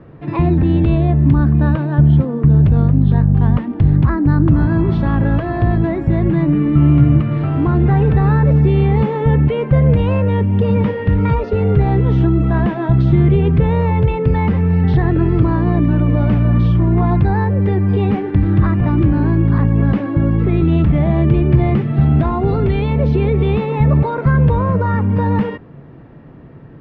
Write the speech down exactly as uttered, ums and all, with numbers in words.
Әлдилеп мақтап жұлдызын жаққан анамның жарық ізімін, маңдайдан сүйіп бетімнен өткен әжемнің жұмсақ жүрегі менмін, жаныма нұрлы шуағын төккен атамның асыл тілегі менмін, дауыл мен желден қорған болатын.